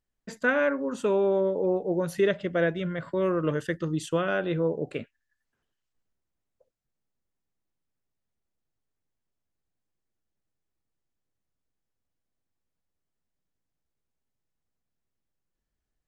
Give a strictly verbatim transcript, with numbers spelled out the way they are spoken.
Star Wars o, o- o consideras que para ti es mejor los efectos visuales o, o qué?